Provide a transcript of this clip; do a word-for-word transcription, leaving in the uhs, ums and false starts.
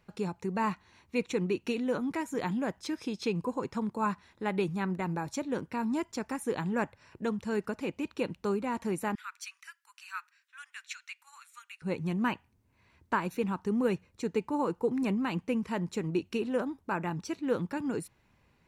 Kỳ họp thứ ba, việc chuẩn bị kỹ lưỡng các dự án luật trước khi trình Quốc hội thông qua là để nhằm đảm bảo chất lượng cao nhất cho các dự án luật, đồng thời có thể tiết kiệm tối đa thời gian họp chính thức của kỳ họp, luôn được Chủ tịch Quốc hội Vương Đình Huệ nhấn mạnh. Tại phiên họp thứ mười, Chủ tịch Quốc hội cũng nhấn mạnh tinh thần chuẩn bị kỹ lưỡng, bảo đảm chất lượng các nội dung.